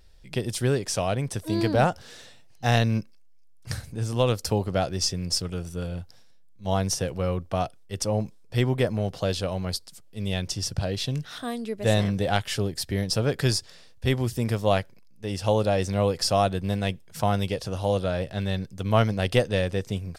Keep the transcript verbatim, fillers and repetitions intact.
it's really exciting to think mm. about. And there's a lot of talk about this in sort of the mindset world, but it's all people get more pleasure almost in the anticipation one hundred percent than the actual experience of it, because people think of like these holidays and they're all excited, and then they finally get to the holiday, and then the moment they get there they're thinking,